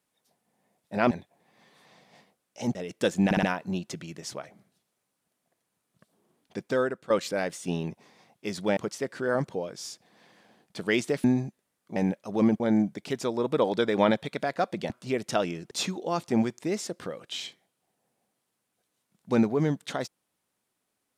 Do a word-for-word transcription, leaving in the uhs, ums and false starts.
And I'm and that it does not need to be this way. The third approach that I've seen is when it puts their career on pause to raise their when a woman, when the kids are a little bit older, they want to pick it back up again. I'm here to tell you, too often with this approach, when the woman tries